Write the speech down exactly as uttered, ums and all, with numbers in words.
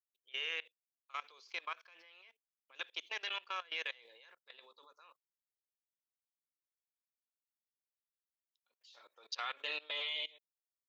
ये हाँ, तो उसके बाद कहाँ जाएँगे? मतलब कितने दिनों का ये रहेगा यार, पहले वो तो बताओ? अच्छा, तो चार दिन में